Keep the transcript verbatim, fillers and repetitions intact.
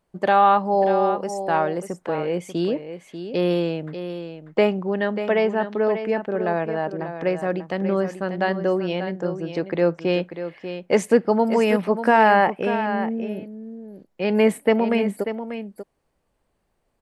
un trabajo estable, se puede decir. Em, Tengo una empresa propia, pero la verdad, la empresa ahorita no están dando bien, entonces yo creo que estoy como muy enfocada en, en este momento